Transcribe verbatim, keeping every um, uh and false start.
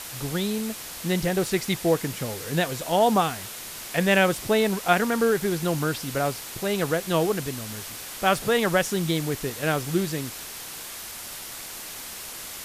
green Nintendo sixty-four controller, and that was all mine. And then I was playing, I don't remember if it was No Mercy, but I was playing a, re- no, it wouldn't have been No Mercy, but I was playing a wrestling game with it, and I was losing.